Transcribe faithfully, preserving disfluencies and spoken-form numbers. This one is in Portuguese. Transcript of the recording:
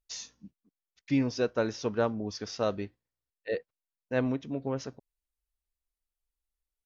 finos detalhes sobre a música, sabe? É, é muito bom conversar com